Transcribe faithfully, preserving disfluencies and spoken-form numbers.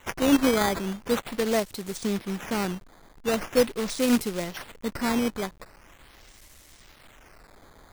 Dainty-lagging, just to the left of the sinking sun, rested or seemed to rest a tiny black